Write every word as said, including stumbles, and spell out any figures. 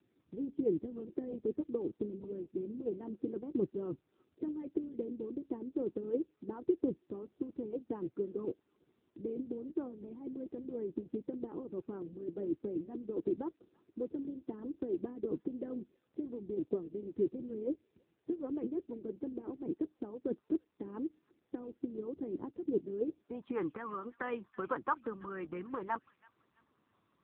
di chuyển theo hướng Tây với tốc độ từ mười đến mười lăm ki lô mét một giờ. Trong hai mươi tư đến bốn mươi tám giờ tới, bão tiếp tục có xu thế giảm cường độ. Đến bốn giờ ngày hai mươi tháng mười, vị trí tâm bão ở vào khoảng mười bảy phẩy năm độ Vĩ Bắc, một trăm lẻ tám phẩy ba độ Kinh Đông, trên vùng biển Quảng Bình, Thừa Thiên Huế. Sức gió mạnh nhất vùng gần tâm bão mạnh cấp sáu, giật cấp tám. Sau suy yếu thành áp thấp nhiệt đới, di chuyển theo hướng Tây với vận tốc từ mười đến mười lăm